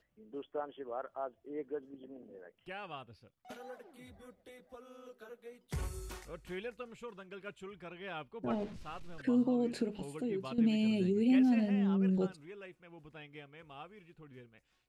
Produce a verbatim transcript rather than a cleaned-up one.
हिंदुस्तान से बाहर आज एक गज भी जमीन नहीं रखी। क्या बात है सर। लड़की ब्यूटीफुल कर गई चुल। और ट्रेलर तो श्योर दंगल का चुल कर गया आपको, बट साथ में 그거 들어봤어? 요즘에 유행하는 것 रियल लाइफ में वो बताएंगे हमें महावीर जी थोड़ी देर में।